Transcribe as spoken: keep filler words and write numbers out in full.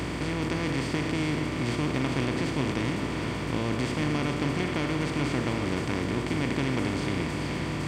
जिससे कि जिसको एनाफिलैक्सिस बोलते हैं, और जिसमें हमारा कंप्लीट कार्डियोवास्कुलर शटडाउन हो जाता है, जो कि मेडिकल इमरजेंसी है।